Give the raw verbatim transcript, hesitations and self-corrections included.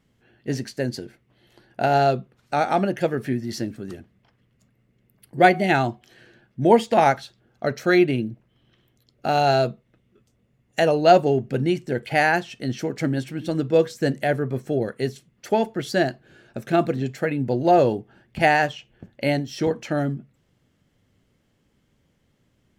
is extensive. Uh, I, I'm going to cover a few of these things with you. Right now, more stocks are trading uh, at a level beneath their cash and short-term instruments on the books than ever before. It's twelve percent of companies are trading below cash and short-term